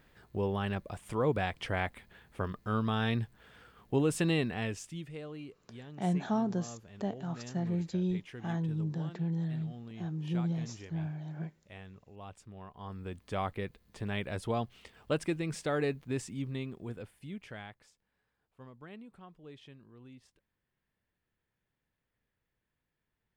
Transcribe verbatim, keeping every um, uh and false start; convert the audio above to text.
We'll line up a throwback track from Ermine. We'll listen in as Steve Haley, Young and how the state of Saturday and the journey and Jimmy, and lots more on the docket tonight as well. Let's get things started this evening with a few tracks from a brand new compilation released